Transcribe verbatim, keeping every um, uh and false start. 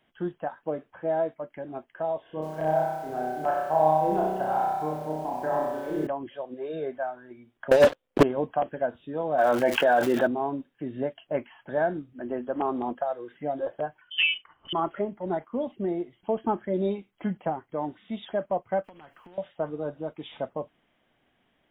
tout le quartier va être prêt, il faut que notre corps soit prêt, notre corps et notre cœur pour, pour qu'on puisse endurer les longues journées et dans les cours. Les hautes températures avec euh, des demandes physiques extrêmes, mais des demandes mentales aussi, en effet. Je m'entraîne pour ma course, mais il faut s'entraîner tout le temps. Donc, si je ne serais pas prêt pour ma course, ça voudrait dire que je ne serais pas